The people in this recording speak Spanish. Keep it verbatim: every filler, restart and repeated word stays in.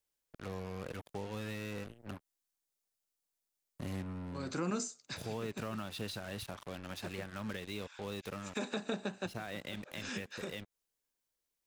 Lo, el juego de... No. En... ¿Juego de Tronos? Juego de Tronos, esa, esa, joder, no me salía el nombre, tío. Juego de Tronos. Esa, em, em, em, em,